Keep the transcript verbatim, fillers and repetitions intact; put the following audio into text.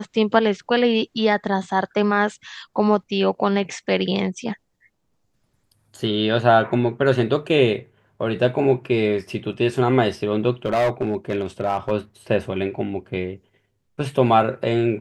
tiempo a la escuela y, y atrasarte más como tío con la experiencia. Sí, o sea, como, pero siento que ahorita como que si tú tienes una maestría o un doctorado, como que en los trabajos se suelen como que, pues tomar en